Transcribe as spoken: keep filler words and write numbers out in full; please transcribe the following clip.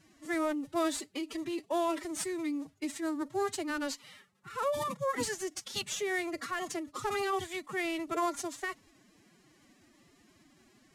everyone, but it can be all-consuming if you're reporting on it. How important is it to keep sharing the content coming out of Ukraine, but also fact